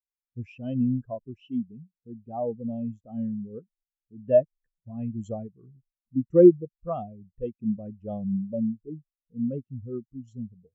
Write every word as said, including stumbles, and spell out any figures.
her shining copper sheathing, her galvanized ironwork, her deck, white as ivory, betrayed the pride taken by John Bunsby in making her presentable.